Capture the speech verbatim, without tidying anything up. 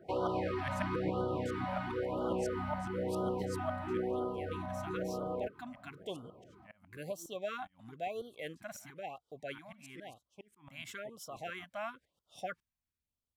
सम्पर्कं कर्तुं गृहस्य वा मोबैल् यन्त्रस्य वा उपयोगेन तेषां सहायता हॉट